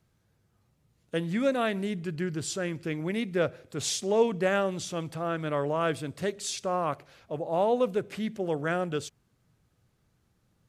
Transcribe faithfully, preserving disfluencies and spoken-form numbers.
And you and I need to do the same thing. We need to, to slow down sometime in our lives and take stock of all of the people around us.